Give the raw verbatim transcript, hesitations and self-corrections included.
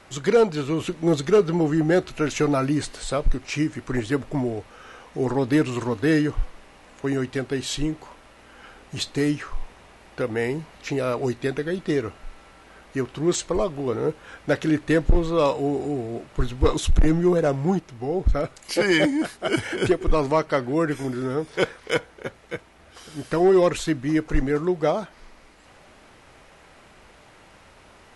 Os grandes, os, os grandes movimentos tradicionalistas, sabe, que eu tive, por exemplo, como o Rodeiros Rodeio, foi em oitenta e cinco, Esteio também, tinha oitenta gaiteiros. Eu trouxe para a Lagoa, né? Naquele tempo os, o, o, por exemplo, os prêmios eram muito bons, sabe? Sim. Tempo das vacas gordas, como dizem. Então eu recebi o primeiro lugar.